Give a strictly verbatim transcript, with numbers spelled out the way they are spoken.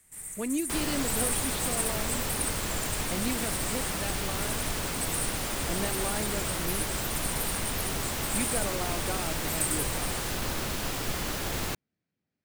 When you get in the grocery store line and you have picked that line and that line doesn't meet, you've got to allow God to have your car.